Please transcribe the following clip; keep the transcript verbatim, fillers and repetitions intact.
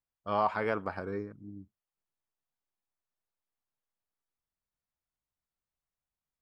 اه، حاجة البحرية. مم.